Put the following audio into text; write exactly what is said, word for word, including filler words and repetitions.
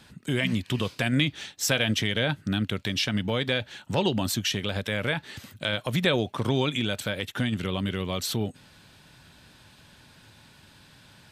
Ő ennyit tudott tenni, szerencsére nem történt semmi baj, de valóban szükség lehet erre. A videókról, illetve egy könyvről, amiről volt szó,